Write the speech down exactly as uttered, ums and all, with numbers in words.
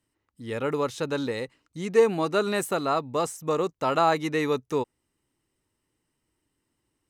ಎರಡ್ ವರ್ಷದಲ್ಲೇ ಇದೇ ಮೊದಲ್ನೇ ಸಲ ಬಸ್ ಬರೋದ್ ತಡ ಆಗಿದೆ ಇವತ್ತು.